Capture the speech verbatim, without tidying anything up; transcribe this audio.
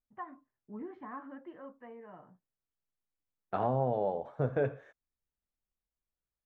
但我又想要喝第二杯了。然后